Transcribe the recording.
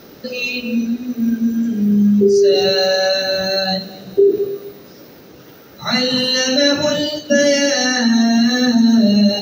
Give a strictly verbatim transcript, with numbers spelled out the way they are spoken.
الإنسان علمه البيان